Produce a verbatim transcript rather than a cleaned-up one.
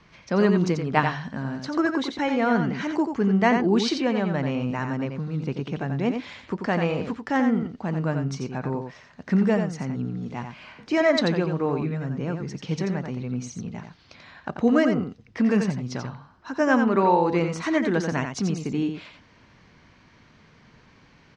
자, 오늘 문제입니다. 어, 천구백구십팔 년 한국 분단 오십여 년 만에 남한의 국민들에게 개방된 북한의 북한 관광지 바로 금강산입니다. 뛰어난 절경으로 유명한데요. 그래서 계절마다 이름이 있습니다. 아, 봄은 금강산이죠. 화강암으로 된 산을 둘러싼 아침 이슬이